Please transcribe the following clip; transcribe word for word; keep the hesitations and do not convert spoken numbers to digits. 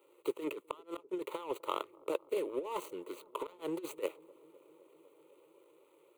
to think it fine enough in the cow's time, but it wasn't as grand as that.